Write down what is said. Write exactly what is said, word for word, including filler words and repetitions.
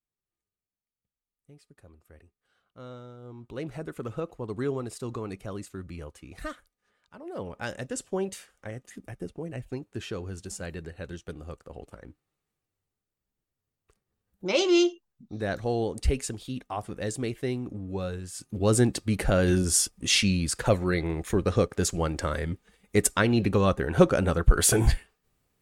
Thanks for coming, Freddie. Um, blame Heather for the hook while the real one is still going to Kelly's for B L T. Ha! I don't know. I, at this point, I at this point, I think the show has decided that Heather's been the hook the whole time. Maybe. That whole take some heat off of Esme thing was, wasn't because she's covering for the hook this one time. It's, I need to go out there and hook another person.